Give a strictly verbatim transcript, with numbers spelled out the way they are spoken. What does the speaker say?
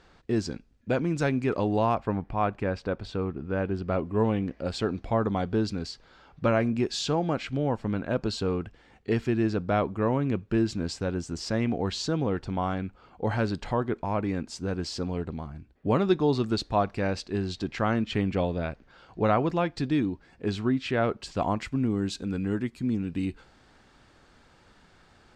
isn't. That means I can get a lot from a podcast episode that is about growing a certain part of my business, but I can get so much more from an episode if it is about growing a business that is the same or similar to mine, or has a target audience that is similar to mine. One of the goals of this podcast is to try and change all that. What I would like to do is reach out to the entrepreneurs in the nerdy community